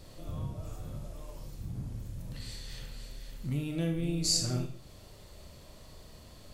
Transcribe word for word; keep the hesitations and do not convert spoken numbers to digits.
Mi navisa